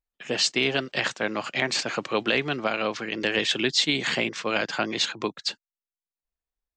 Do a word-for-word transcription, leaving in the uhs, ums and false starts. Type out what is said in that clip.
resteren echter nog ernstige problemen waarover in de resolutie geen vooruitgang is geboekt.